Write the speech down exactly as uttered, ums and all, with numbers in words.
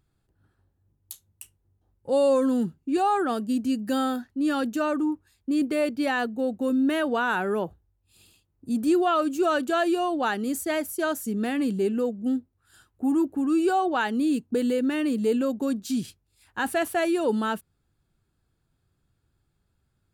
Oòrùn yóò ràn gidi gan ní Ọjọ́rú ní déédé agogo mẹ́wàá àárọ̀. Ìdíwọ́ ojú ọjọ́ yóò wà ní Sẹ́líọ́sì mẹ́rìnlélógún, kùrukùru yóò wà ní ìpele mẹ́rìnlélógójì, afẹ́fẹ́ yóò máa